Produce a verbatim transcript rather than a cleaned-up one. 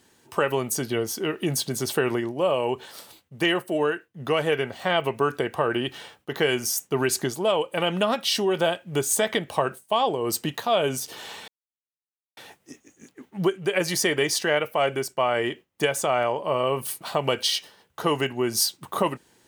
prevalence, you know, incidence is fairly low. Therefore, go ahead and have a birthday party because the risk is low. And I'm not sure that the second part follows because, as you say, they stratified this by decile of how much COVID was COVID